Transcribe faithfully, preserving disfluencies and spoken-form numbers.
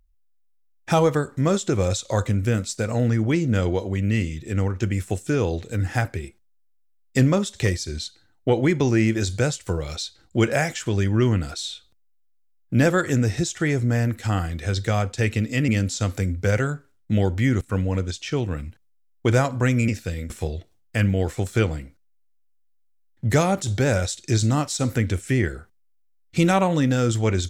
However, most of us are convinced that only we know what we need in order to be fulfilled and happy. In most cases, what we believe is best for us would actually ruin us. Never in the history of mankind has God taken any in something better, more beautiful from one of His children, without bringing anything full and more fulfilling. God's best is not something to fear. He not only knows what is